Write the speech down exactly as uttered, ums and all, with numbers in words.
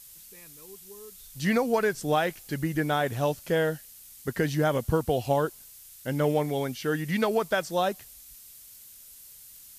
Understand those words? Do you know what it's like to be denied health care because you have a Purple Heart and no one will insure you? Do you know what that's like?